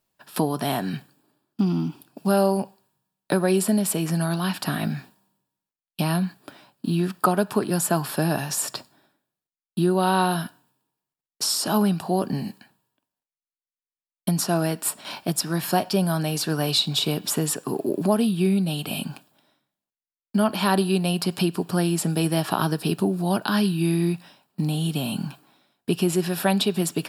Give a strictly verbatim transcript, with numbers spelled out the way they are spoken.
for them. Mm. Well, a reason, a season, or a lifetime. Yeah? You've got to put yourself first. You are so important. And so it's it's reflecting on these relationships as what are you needing? Not how do you need to people please and be there for other people. What are you needing? Because if a friendship has become